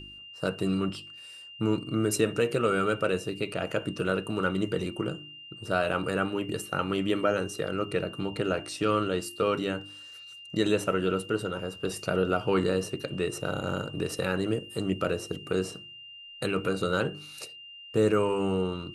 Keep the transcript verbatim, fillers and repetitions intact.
O sea, tiene mucho... mu- me- siempre que lo veo me parece que cada capítulo era como una mini película. O sea, era, era muy, estaba muy bien balanceado en lo que era como que la acción, la historia y el desarrollo de los personajes, pues claro, es la joya de ese, ca- de esa, de ese anime, en mi parecer, pues, en lo personal. Pero